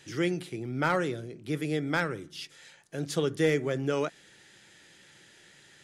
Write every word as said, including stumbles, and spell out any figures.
drinking, marrying, giving in marriage, until a day when no